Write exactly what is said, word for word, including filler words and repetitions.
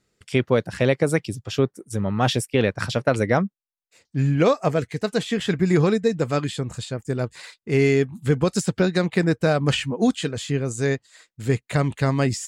תקריא פה את החלק הזה, כי זה פשוט, זה ממש הזכיר לי, אתה חשבת על זה גם? לא, אבל כתבת שיר של בילי הולידיי, דבר ראשון חשבתי עליו, ובוא תספר גם כן את המשמעות של השיר הזה, וכמה כמה